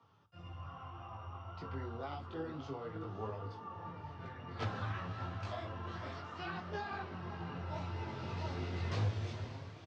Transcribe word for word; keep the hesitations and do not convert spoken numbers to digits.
to bring laughter and joy to the world.